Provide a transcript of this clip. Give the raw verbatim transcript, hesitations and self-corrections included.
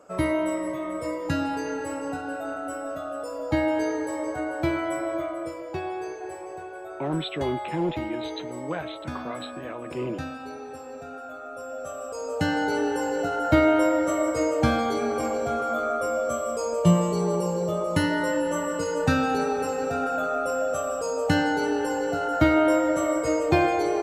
Armstrong County is to the west across the Allegheny.